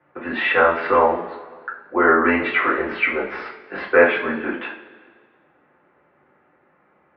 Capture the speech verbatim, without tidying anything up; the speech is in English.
of his chansons were arranged for instruments, especially lute.